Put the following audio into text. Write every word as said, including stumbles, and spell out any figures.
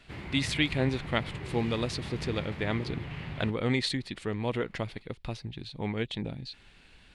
These three kinds of craft formed the lesser flotilla of the Amazon, and were only suited for a moderate traffic of passengers or merchandise.